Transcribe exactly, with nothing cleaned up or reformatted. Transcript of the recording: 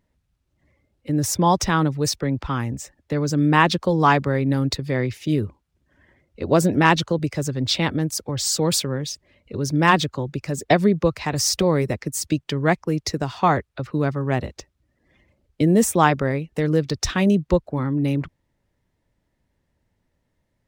In the small town of Whispering Pines, there was a magical library known to very few. It wasn't magical because of enchantments or sorcerers. It was magical because every book had a story that could speak directly to the heart of whoever read it. In this library, there lived a tiny bookworm named